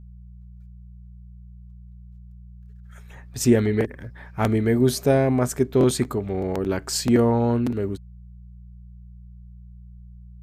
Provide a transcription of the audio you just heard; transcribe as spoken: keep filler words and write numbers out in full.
Sí, a mí me, a mí me gusta más que todo, sí, como la acción, me gusta